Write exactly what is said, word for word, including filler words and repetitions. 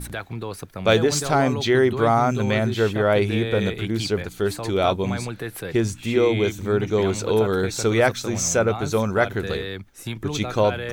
By this time, Jerry Braun, the manager of Uriah Heep and the producer of the first two albums, his deal with Vertigo was over, so he actually set up his own record label, which he called